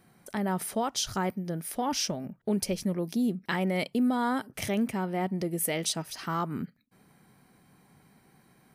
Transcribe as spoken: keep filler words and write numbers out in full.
einer fortschreitenden Forschung und Technologie eine immer kränker werdende Gesellschaft haben.